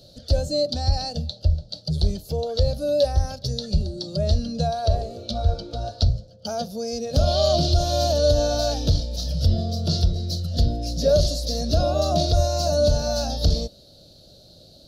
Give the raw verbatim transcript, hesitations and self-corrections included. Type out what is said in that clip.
It doesn't matter, 'cause we're forever after you and I. I've waited all my life just to spend all my